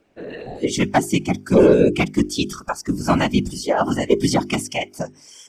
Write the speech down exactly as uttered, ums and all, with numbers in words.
Euh, je vais passer quelques quelques titres parce que vous en avez plusieurs, vous avez plusieurs casquettes.